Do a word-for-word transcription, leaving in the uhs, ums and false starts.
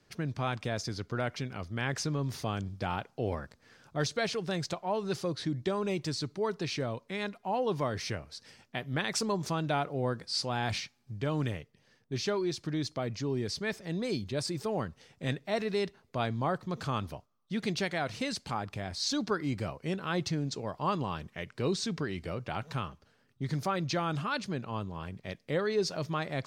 Podcast is a production of Maximum Fun dot org. Our special thanks to all of the folks who donate to support the show and all of our shows at Maximum Fun dot org slash donate. The show is produced by Julia Smith and me, Jesse Thorne, and edited by Mark McConville. You can check out his podcast, Super Ego, in iTunes or online at go super ego dot com. You can find John Hodgman online at areas of my